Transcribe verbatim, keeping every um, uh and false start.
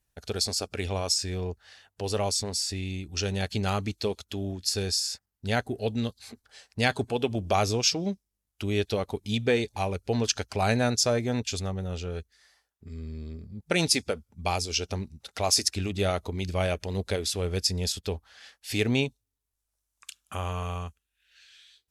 na ktoré som sa prihlásil. Pozeral som si už aj nejaký nábytok tu cez nejakú, odno- nejakú podobu bazošu. Tu je to ako eBay, ale pomlčka Kleinanzeigen, čo znamená, že mm, v princípe bazoš, že tam klasickí ľudia ako my dvaja ponúkajú svoje veci, nie sú to firmy. A